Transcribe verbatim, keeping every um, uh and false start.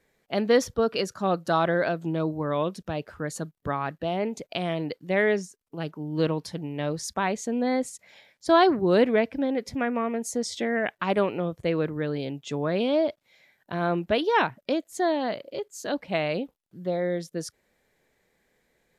And this book is called Daughter of No World by Carissa Broadbent. And there is like little to no spice in this. So I would recommend it to my mom and sister. I don't know if they would really enjoy it. Um, but yeah, it's uh, it's okay. There's this